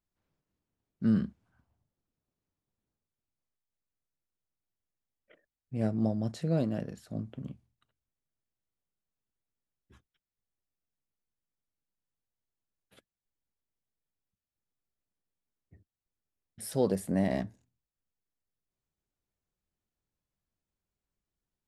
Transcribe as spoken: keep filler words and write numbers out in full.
うん。いや、もう間違いないです、本当に。そうですね。